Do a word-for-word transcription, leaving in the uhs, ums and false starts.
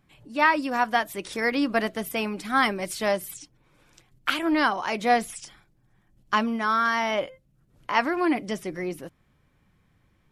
Yeah, you have that security, but at the same time, it's just, I don't know. I just, I'm not, everyone disagrees with